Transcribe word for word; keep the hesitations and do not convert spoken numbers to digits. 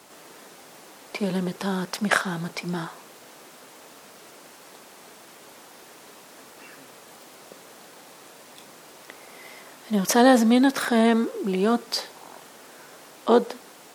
תהיה להם את התמיכה המתאימה. אני רוצה להזמין אתכם להיות עוד